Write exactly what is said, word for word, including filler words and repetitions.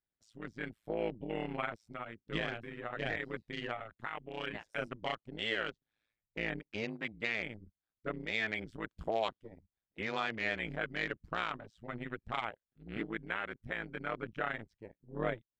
was in full bloom last night. Yes, the uh, yes. game with the uh, Cowboys yes. and the Buccaneers. And in the game, the Mannings were talking. Eli Manning had made a promise when he retired. Mm-hmm. He would not attend another Giants game. Right.